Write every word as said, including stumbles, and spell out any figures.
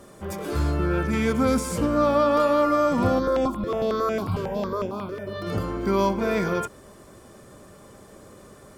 Pity the sorrow of my heart, your way of